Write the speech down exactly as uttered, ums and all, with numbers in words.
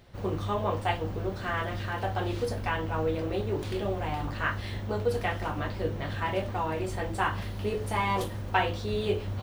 ขุนข้องหมองใจของคุณลูกค้านะคะแต่ตอนนี้ผู้จัดการเรายังไม่อยู่ที่โรงแรมค่ะเมื่อผู้จัดการกลับมาถึงนะคะเรียบร้อยดิฉันจะรีบแจ้งไปที่